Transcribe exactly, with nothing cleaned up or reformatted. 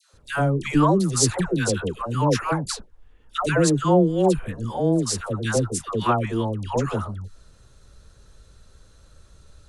Now, beyond the Second Desert are no tracks, and there is no water in all the seven deserts that lie beyond Jordan.